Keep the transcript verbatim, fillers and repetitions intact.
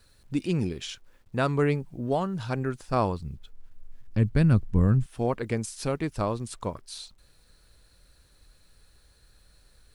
The English, numbering one hundred thousand, at Bannockburn fought against thirty thousand Scots.